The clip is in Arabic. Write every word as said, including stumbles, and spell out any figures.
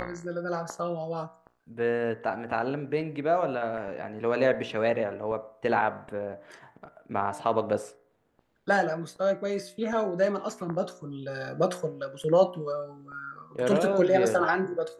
بإذن الله نلعب سوا مع بعض. بتع... متعلم بينج بقى، ولا يعني اللي هو لعب شوارع، اللي هو بتلعب آه، مع اصحابك بس؟ لا لا، مستواي كويس فيها، ودايما اصلا بدخل بدخل بطولات و- و- يا وبطولة الكلية مثلا راجل، عندي بدخل.